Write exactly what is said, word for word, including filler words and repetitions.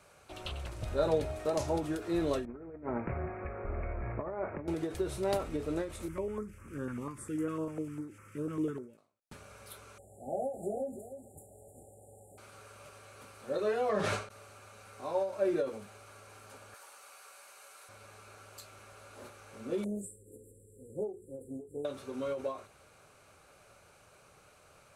That'll that'll hold your inlay really nice. All right, I'm gonna get this out, get the next one going, and I'll see y'all in a little while. All right, there they are, all eight of them. And these, I hope, will go down to the mailbox.